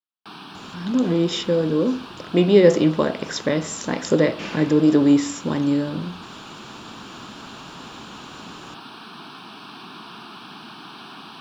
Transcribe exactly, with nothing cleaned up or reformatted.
I'm not really sure though. Maybe I just aim for express like so that I don't need to waste one year.